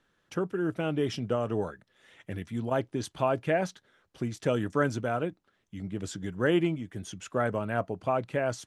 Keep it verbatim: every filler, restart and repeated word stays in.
interpreter foundation dot org. And if you like this podcast, please tell your friends about it. You can give us a good rating. You can subscribe on Apple Podcasts,